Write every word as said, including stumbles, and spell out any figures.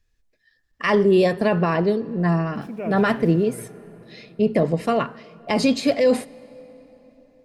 Ali eu trabalho Que na, na cidade que você matriz. foi? Então, vou falar. A gente, eu